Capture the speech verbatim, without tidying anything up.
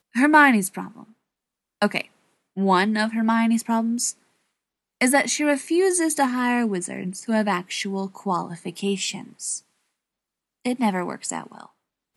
Hermione's problem. Okay, one of Hermione's problems is that she refuses to hire wizards who have actual qualifications. It never works out well.